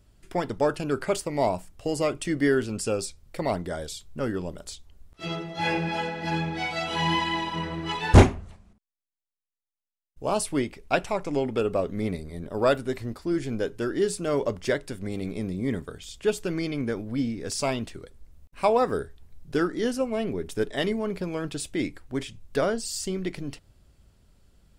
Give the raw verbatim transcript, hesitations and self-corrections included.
At this point, the bartender cuts them off, pulls out two beers, and says, "Come on, guys, know your limits." Last week, I talked a little bit about meaning and arrived at the conclusion that there is no objective meaning in the universe, just the meaning that we assign to it. However, there is a language that anyone can learn to speak, which does seem to contain